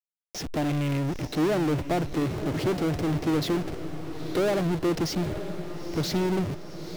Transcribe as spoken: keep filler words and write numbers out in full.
para, eh, estudiando parte, objeto de esta investigación, todas las hipótesis posibles